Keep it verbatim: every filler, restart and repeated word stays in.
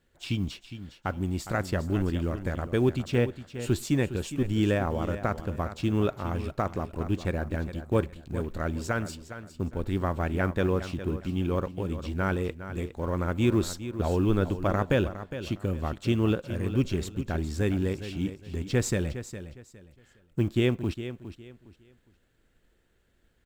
cinci. Administrația bunurilor terapeutice susține că studiile au arătat că vaccinul a ajutat la producerea de anticorpi neutralizanți împotriva variantelor și tulpinilor originale de coronavirus la o lună după rapel și că vaccinul reduce spitalizările și decesele. Încheiem cu